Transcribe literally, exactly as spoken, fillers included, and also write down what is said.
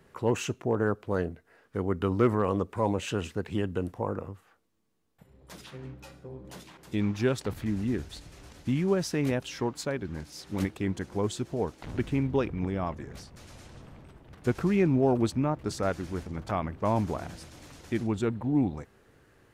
close support airplane that would deliver on the promises that he had been part of. In just a few years, the U S A F's short-sightedness when it came to close support became blatantly obvious. The Korean War was not decided with an atomic bomb blast. It was a grueling,